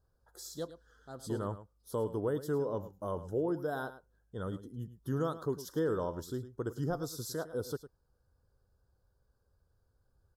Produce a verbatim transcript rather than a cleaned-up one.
Yep, absolutely. You know, so the way to av- avoid that, you know, you, you do not coach scared, obviously, but if you have a, a